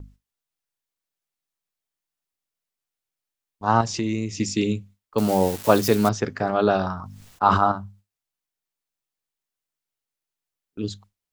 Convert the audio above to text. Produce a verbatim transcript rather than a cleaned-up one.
Ah, sí, sí, sí. Como, ¿cuál es el más cercano a la ajá, los